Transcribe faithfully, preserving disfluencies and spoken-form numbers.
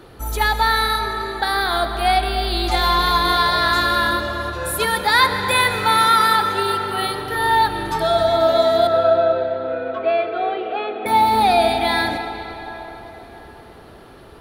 Chabamba querida, ciudad de mágico encanto, te doy entera.